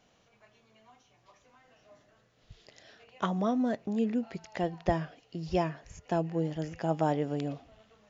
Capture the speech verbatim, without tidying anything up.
а мама не любит когда я с тобой разговариваю